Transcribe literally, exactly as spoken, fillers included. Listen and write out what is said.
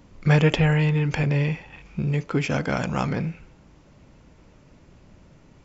Mediterranean penne, nikujaga and ramen.